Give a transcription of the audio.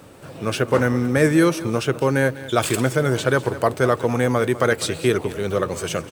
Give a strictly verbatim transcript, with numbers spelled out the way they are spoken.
No se ponen medios, no se pone la firmeza necesaria por parte de la Comunidad de Madrid para exigir el cumplimiento de la concesión.